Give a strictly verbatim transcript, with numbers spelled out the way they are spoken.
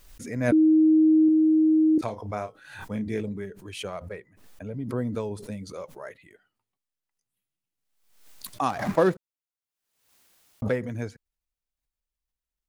in that talk about when dealing with Rashad Bateman. And let me bring those things up right here. All right, first, Bateman has